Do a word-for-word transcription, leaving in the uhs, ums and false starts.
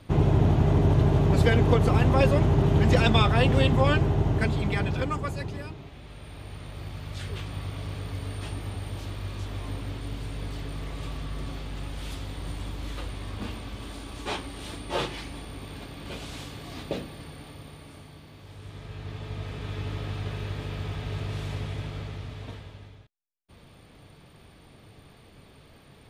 Das wäre eine kurze Einweisung. Wenn Sie einmal reingehen wollen, kann ich Ihnen gerne drin noch was erklären.